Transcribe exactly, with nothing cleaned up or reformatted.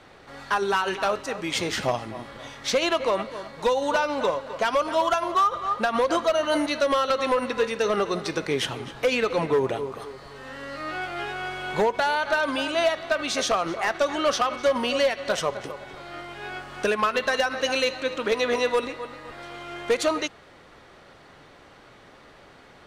আর লালটা হচ্ছে বিশেষণ। সেই রকম গৌরাঙ্গ, কেমন গৌরাঙ্গ না মধুকর রঞ্জিত মালতী মণ্ডিত জিত ঘন কুঞ্চিত কেশম, এইরকম গৌরাঙ্গ। গোটাটা মিলে একটা বিশেষণ, এতগুলো শব্দ মিলে একটা শব্দ। তাহলে মানেটা জানতে গেলে একটু একটু ভেঙে ভেঙে বলি। পেছন দিকে